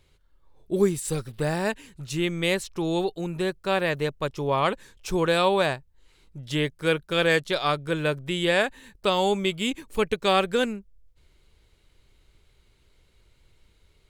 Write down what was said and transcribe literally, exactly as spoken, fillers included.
होई सकदा ऐ जे में स्टोव उं'दे घरै दे पचोआड़ छोड़ेआ होऐ। जेकर घरै च अग्ग लगदी ऐ तां ओह् मिगी फटकारङन।